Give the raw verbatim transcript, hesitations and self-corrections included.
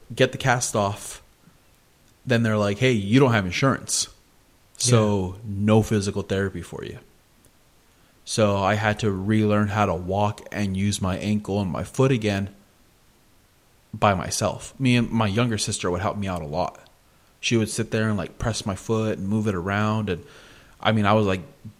get the cast off, then they're like, hey, you don't have insurance. So yeah. no physical therapy for you. So I had to relearn how to walk and use my ankle and my foot again by myself. Me and my younger sister would help me out a lot. She would sit there and like press my foot and move it around. And I mean, I was like